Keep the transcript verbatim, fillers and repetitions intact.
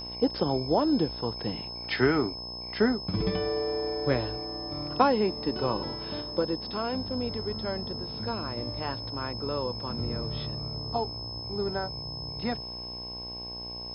It's a wonderful thing. True, true. Well, I hate to go, but it's time for me to return to the sky and cast my glow upon the ocean. Oh, Luna, do you have